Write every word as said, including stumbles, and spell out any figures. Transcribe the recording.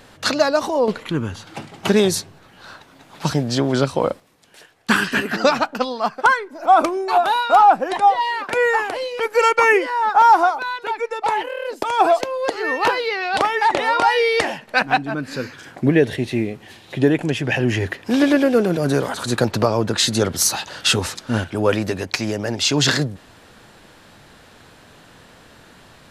تخلي على اخوك. لاباس دريس باغي نتزوج اخويا. الله هاي ها هو ها هنا تقربي اه تقربي ما عندي ما نسالك. قول لي هاد خيتي كي دايرك ماشي بحال وجهك. لا لا لا لا لا داير واحد اختي كنتباغا وداك الشيء ديال بصح. شوف الوالده قالت لي ما نمشيوش غد